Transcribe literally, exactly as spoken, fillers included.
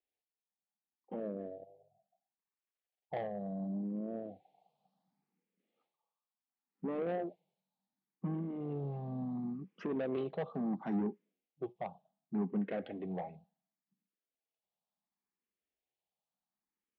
อ๋ออ๋อแล้วอืมสึนามิก็คือพายุหรือเปล่าหรือเป็นการแผ่นดินไหว